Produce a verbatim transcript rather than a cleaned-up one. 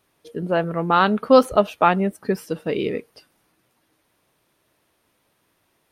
in seinem Roman "Kurs auf Spaniens Küste" verewigt.